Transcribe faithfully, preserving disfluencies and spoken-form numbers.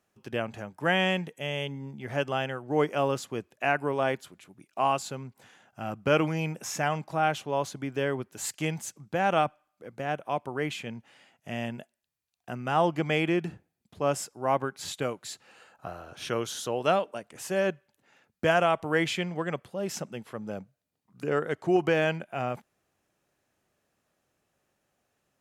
the Downtown Grand, and your headliner, Roy Ellis with Agrolites, which will be awesome. Uh, Bedouin Soundclash will also be there with the Skints, Bad, Op- Bad Operation, and Amalgamated plus Robert Stokes. Uh, show's sold out, like I said. Bad Operation, we're going to play something from them. They're a cool band. Uh,